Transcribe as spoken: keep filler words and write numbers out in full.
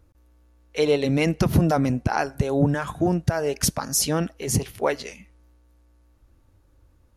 El elemento fundamental de una junta de expansión es el fuelle.